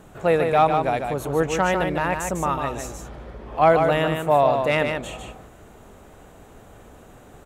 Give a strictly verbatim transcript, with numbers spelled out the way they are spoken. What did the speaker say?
play the Goblin Guy because we're trying to maximize our landfall damage.